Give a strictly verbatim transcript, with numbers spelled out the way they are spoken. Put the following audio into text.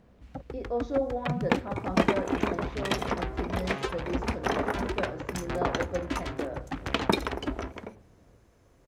It also won the Town Council Essential Maintenance Service contract under a similar open tender.